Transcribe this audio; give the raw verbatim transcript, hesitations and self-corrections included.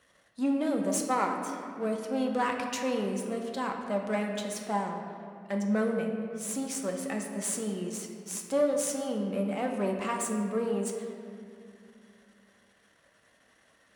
You know the spot where three black trees lift up their branches fell, and moaning, ceaseless as the seas, still seem in every passing breeze